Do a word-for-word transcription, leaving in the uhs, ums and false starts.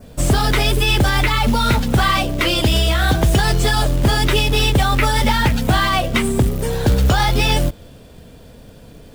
So tasty, but I won't fight. Really, I'm such a good kitty, don't put up fights. But if